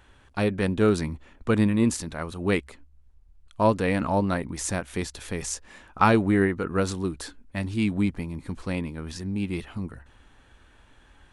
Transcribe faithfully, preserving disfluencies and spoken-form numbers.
I had been dozing, but in an instant I was awake. All day and all night we sat face to face, I weary but resolute, and he weeping and complaining of his immediate hunger.